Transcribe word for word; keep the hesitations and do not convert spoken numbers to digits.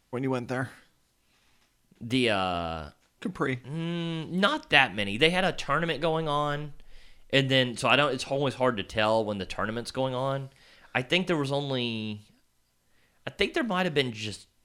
when you went there? The uh, Capri. Mm, not that many. They had a tournament going on, and then so I don't. It's always hard to tell when the tournament's going on. I think there was only. I think there might have been just